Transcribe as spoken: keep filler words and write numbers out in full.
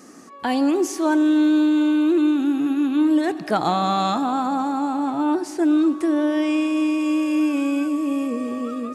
Ánh xuân lướt cỏ xuân tươi